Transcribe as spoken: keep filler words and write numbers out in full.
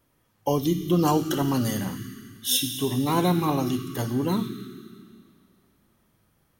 O dit d'una altra manera, si tornàrem a la dictadura...